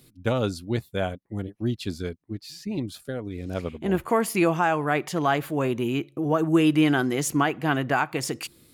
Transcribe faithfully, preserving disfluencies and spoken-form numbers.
does with that when it reaches it, which seems fairly inevitable. And of course, the Ohio Right to Life weighed in, weighed in on this. Mike Gonidakis